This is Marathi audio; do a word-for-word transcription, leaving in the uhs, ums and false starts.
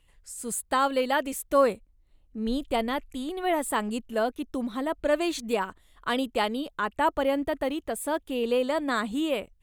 सुस्तावलेला दिसतोय. मी त्यांना तीन वेळा सांगितलं की तुम्हाला प्रवेश द्या आणि त्यांनी आतापर्यंत तरी तसं केलेलं नाहीये.